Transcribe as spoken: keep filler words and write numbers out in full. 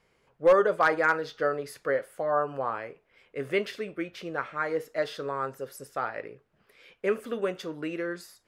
Word of Ayanna's journey spread far and wide, eventually reaching the highest echelons of society. Influential leaders,